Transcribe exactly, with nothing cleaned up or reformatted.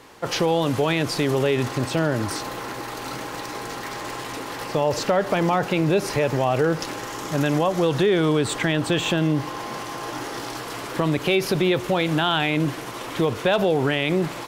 structural and buoyancy-related concerns. So I'll start by marking this headwater, and then what we'll do is transition from the case of B of zero point nine to a bevel ring